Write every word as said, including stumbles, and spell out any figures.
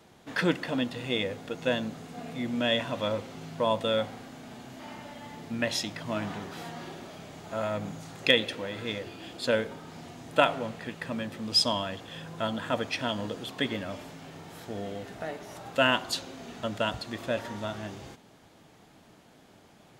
could come into here, but then you may have a rather messy kind of um, gateway here. So that one could come in from the side and have a channel that was big enough for both that and that to be fed from that end.